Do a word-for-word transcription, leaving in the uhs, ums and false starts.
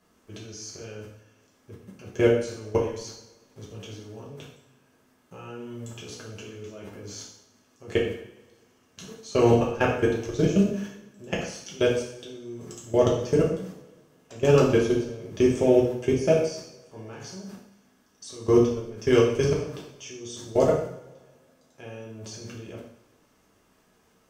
it is uh, appearance of the waves as much as you want. I'm just going to leave it like this. Okay, so I'm happy with the position. Next, let's do water theorem. Again, I'm just using default presets from Maxim. So go to the material filament, choose water, and simply